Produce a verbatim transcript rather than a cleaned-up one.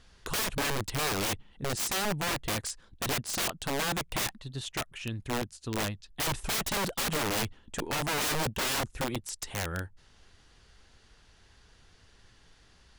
caught momentarily in the same vortex that had sought to lure the cat to destruction through its delight, and threatened utterly to overwhelm the dog through its terror.